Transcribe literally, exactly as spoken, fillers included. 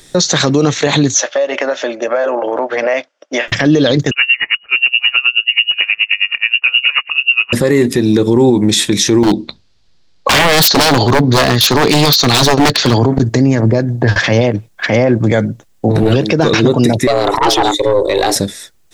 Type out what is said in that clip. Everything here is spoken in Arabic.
يا اسطى خدونا في رحلة سفاري كده في الجبال والغروب هناك يخلي العين تت- سفاري في الغروب مش في الشروق. اه يا اسطى لا الغروب ده شروق ايه يا اسطى، انا عايز اقول لك في الغروب الدنيا بجد خيال خيال بجد. انا وغير كده احنا جربت كنا في كتير ما عرفتش اوصل للاسف.